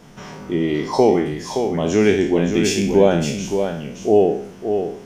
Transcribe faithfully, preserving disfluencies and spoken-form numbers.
eh, jóvenes mayores de cuarenta y cinco años o, o